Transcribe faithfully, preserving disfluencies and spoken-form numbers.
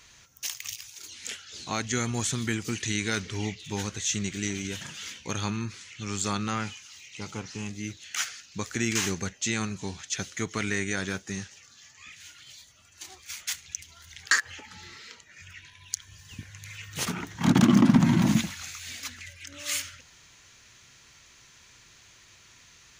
आज जो है मौसम बिल्कुल ठीक है, धूप बहुत अच्छी निकली हुई है। और हम रोज़ाना क्या करते हैं जी, बकरी के जो बच्चे हैं उनको छत के ऊपर लेके आ जाते हैं।